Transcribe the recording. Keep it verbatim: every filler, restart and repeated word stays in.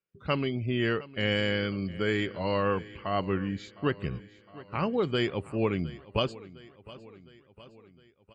coming here and they are poverty stricken. How are they affording bus